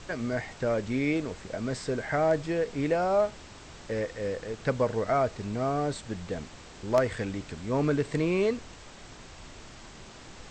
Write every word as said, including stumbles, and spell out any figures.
محتاجين وفي أمس الحاجة إلى تبرعات الناس بالدم. الله يخليكم. يوم الاثنين